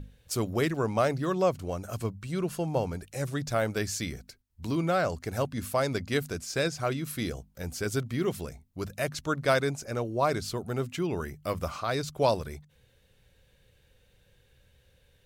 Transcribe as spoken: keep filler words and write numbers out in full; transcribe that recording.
It's a way to remind your loved one of a beautiful moment every time they see it. Blue Nile can help you find the gift that says how you feel and says it beautifully, with expert guidance and a wide assortment of jewelry of the highest quality.